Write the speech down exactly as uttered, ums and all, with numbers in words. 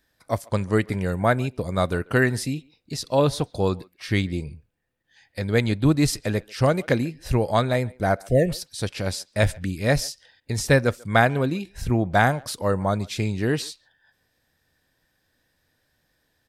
of converting your money to another currency is also called trading. And when you do this electronically through online platforms such as F B S, instead of manually through banks or money changers,